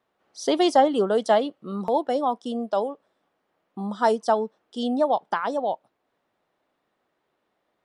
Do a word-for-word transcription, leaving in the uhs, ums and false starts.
死飛仔撩女仔唔好俾我見到唔係就見一鑊打一鑊